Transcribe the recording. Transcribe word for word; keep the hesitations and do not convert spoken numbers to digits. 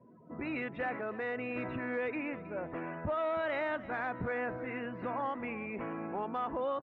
Be a jack of many trades, but as I press is on me, on my whole